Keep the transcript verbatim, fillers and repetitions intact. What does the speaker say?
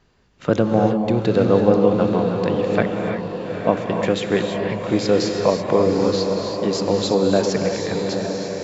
Furthermore, due to the lower loan amount, the effect of interest rate increases on borrowers is also less significant.